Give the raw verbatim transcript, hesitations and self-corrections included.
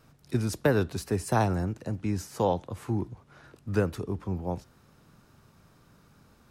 It is better to stay silent and be thought a fool than to open one.